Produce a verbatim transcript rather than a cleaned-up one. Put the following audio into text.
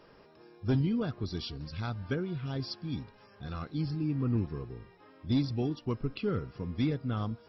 The new acquisitions have very high speed and are easily maneuverable. These boats were procured from Vietnam